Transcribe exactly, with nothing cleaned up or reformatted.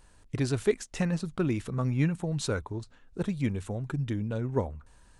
It is a fixed tenet of belief among uniform circles that a uniform can do no wrong.